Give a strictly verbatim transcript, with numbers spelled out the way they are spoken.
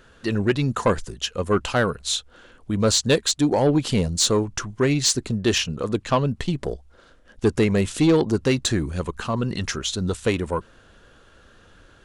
In ridding Carthage of her tyrants, we must next do all we can so to raise the condition of the common people, that they may feel that they too have a common interest in the fate of our